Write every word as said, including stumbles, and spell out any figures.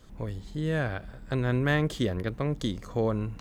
โหยเหี้ยอันนั้นแม่งเขียนกันต้องกี่คน